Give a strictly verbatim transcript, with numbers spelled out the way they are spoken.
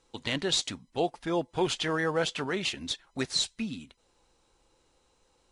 dentist to bulk fill posterior restorations with speed.